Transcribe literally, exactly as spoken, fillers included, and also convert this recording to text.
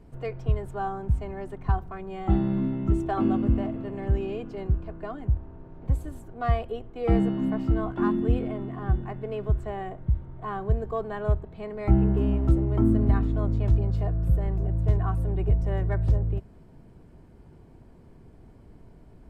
thirteen as well in Santa Rosa, California, and just fell in love with it at an early age and kept going. This is my eighth year as a professional athlete, and um, I've been able to uh, win the gold medal at the Pan American Games and win some national championships, and it's been awesome to get to represent the